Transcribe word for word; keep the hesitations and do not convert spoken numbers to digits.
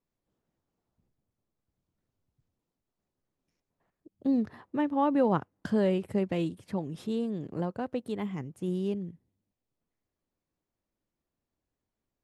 อืมไม่เพราะว่าบิวอะเคยเคยไปฉงชิ่งแล้วก็ไปกินอาหารจีน